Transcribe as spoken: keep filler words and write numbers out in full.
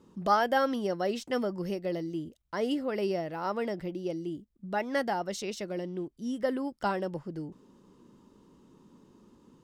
ಬಾದಾಮಿಯ ವೈಷ್ಣವ ಗುಹೆಗಳಲ್ಲಿ ಐಹೊಳೆಯ ರಾವಣಘಡಿಯಲ್ಲಿ ಬಣ್ಣದ ಅವಶೇಷಗಳನ್ನು ಈಗಲೂ ಕಾಣಬಹುದು.